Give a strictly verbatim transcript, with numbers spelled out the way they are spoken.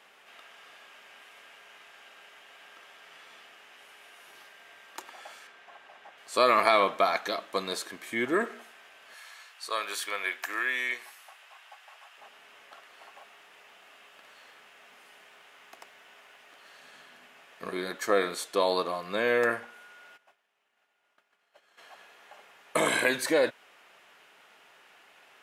So I don't have a backup on this computer, so I'm just going to agree. And we're going to try to install it on there. It's got